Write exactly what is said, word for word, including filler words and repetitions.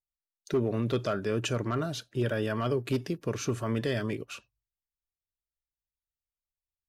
Tuvo un total de ocho hermanas y era llamado Kitty por su familia y amigos.